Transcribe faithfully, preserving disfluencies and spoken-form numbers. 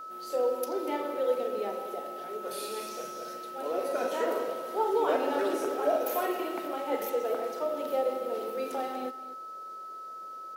So we're never really going to be out of debt, right? But the next twenty well, that's not true. Well, no, I mean, I'm just I'm trying to get it through my head because I, I totally get it. You know, you refinancing.